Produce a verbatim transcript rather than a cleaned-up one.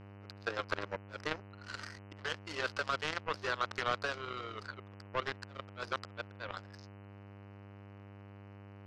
disseny alternativo. I bé, i este matí doncs, ja hem activat el, el protocol intern de joc de Telebanes.